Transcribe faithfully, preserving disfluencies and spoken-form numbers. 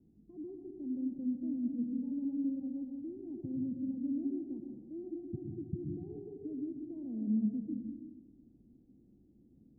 Adesso siamo ben contenti, si vedono con i ragazzini a prendersi la domenica, è uno dei posti più belli che ho visto a Roma.